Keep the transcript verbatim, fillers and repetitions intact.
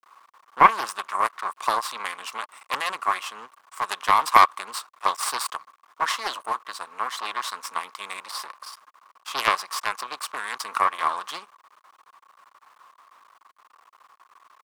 Ray is the Director of Policy Management and Integration for the Johns Hopkins Health System, where she has worked as a nurse leader since nineteen eighty-six. She has extensive experience in cardiology,